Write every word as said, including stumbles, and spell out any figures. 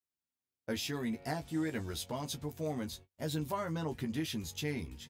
assuring accurate and responsive performance as environmental conditions change.